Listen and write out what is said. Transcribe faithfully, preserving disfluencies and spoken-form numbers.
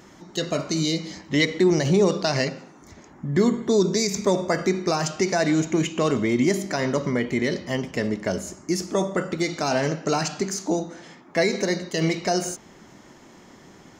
के प्रति ये रिएक्टिव नहीं होता है। Due to this property plastic are use to store various kind of material and chemicals. इस प्रॉपर्टी के कारण प्लास्टिक्स को कई तरह के केमिकल्स